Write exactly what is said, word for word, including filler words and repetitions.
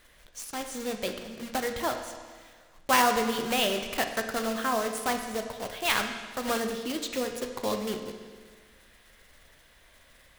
slices of bacon, and buttered toast, while the neat maid cut for Colonel Howard slices of cold ham from one of the huge joints of cold meat.